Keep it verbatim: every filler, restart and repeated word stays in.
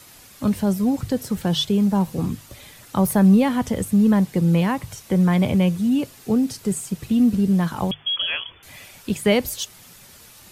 und versuchte zu verstehen, warum. Außer mir hatte es niemand gemerkt, denn meine Energie und Disziplin blieben nach außen. Ich selbst